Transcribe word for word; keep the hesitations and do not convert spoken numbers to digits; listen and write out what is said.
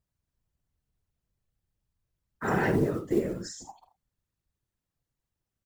Ai, meu Deus.